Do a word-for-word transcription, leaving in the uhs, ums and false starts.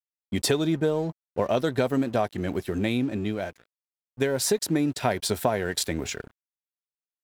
utility bill, or other government document with your name and new address. There are six main types of fire extinguisher.